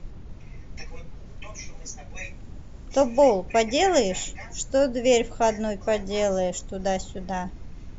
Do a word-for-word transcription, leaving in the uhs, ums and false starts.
тобол поделаешь что дверь входной поделаешь туда сюда